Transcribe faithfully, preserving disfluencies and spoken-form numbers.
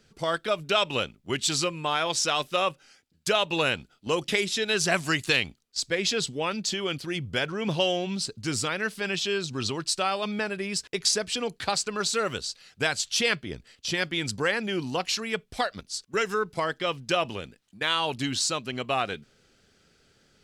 Park of Dublin, which is a mile south of Dublin. Location is everything. Spacious one, two, and three bedroom homes, designer finishes, resort-style amenities, exceptional customer service. That's Champion. Champion's brand new luxury apartments. River Park of Dublin. Now do something about it.